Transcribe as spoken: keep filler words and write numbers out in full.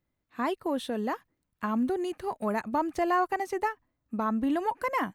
ᱦᱟᱭ ᱠᱳᱥᱟᱞᱭᱟ, ᱟᱢ ᱫᱚ ᱱᱤᱛ ᱦᱚᱸ ᱚᱲᱟᱜ ᱵᱟᱢ ᱪᱟᱞᱟᱣ ᱟᱠᱟᱱᱟ ᱪᱮᱫᱟᱜ ? ᱵᱟᱢ ᱵᱤᱞᱚᱢᱚᱜ ᱠᱟᱱᱟ ?